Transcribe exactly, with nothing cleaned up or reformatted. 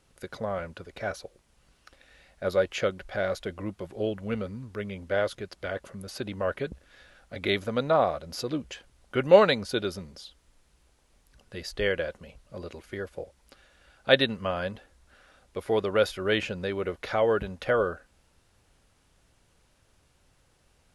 the climb to the castle. As I chugged past a group of old women bringing baskets back from the city market, I gave them a nod and salute. "Good morning, citizens." They stared at me, a little fearful. I didn't mind. Before the Restoration they would have cowered in terror.